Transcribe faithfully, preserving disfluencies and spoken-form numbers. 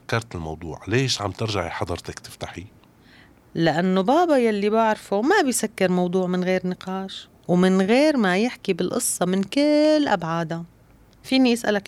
فكرت الموضوع، ليش عم ترجعي حضرتك تفتحي؟ لأنه بابا يلي بعرفه ما بيسكر موضوع من غير نقاش ومن غير ما يحكي بالقصة من كل أبعادها. فيني أسألك